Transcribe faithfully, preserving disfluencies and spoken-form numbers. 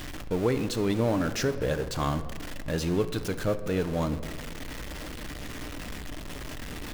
But wait until we go on our trip, added Tom, as he looked at the cup they had won.